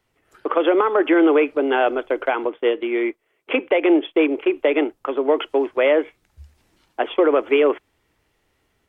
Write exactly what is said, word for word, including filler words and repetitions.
Because I remember during the week when uh, Mister Cromwell said to you, keep digging, Stephen, keep digging, because it works both ways. I sort of a veil.